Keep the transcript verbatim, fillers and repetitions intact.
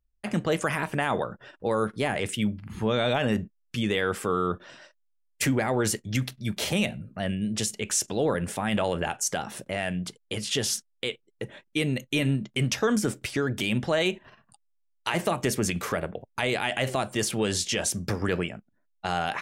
I can play for half an hour. Or yeah, if you want to be there for two hours, you you can, and just explore and find all of that stuff. And it's just it in in in terms of pure gameplay, I thought this was incredible. I I, I thought this was just brilliant. Uh,